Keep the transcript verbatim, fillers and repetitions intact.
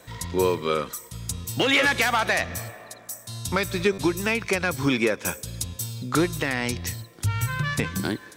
वो बोलिए ना, क्या बात है? मैं तुझे गुड नाइट कहना भूल गया था। Good night.